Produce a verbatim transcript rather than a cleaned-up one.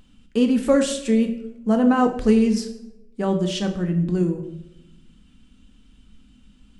eighty-first Street, let him out, please, yelled the shepherd in blue.